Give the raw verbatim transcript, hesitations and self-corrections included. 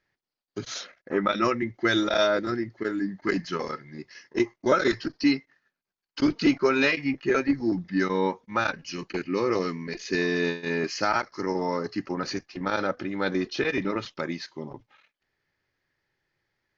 Eh, ma non in quella, non in quel- in quei giorni. E guarda che tutti, tutti i colleghi che ho di Gubbio, maggio per loro è un mese sacro, è tipo una settimana prima dei ceri, loro spariscono.